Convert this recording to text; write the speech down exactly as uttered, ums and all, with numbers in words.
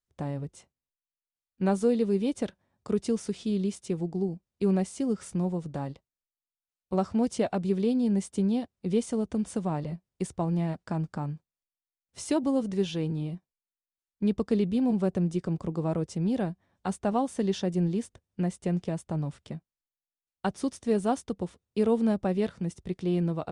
таивать. Назойливый ветер крутил сухие листья в углу и уносил их снова вдаль. Лохмотья объявлений на стене весело танцевали, исполняя кан-кан. Все было в движении. Непоколебимым в этом диком круговороте мира оставался лишь один лист на стенке остановки. Отсутствие заступов и ровная поверхность приклеенного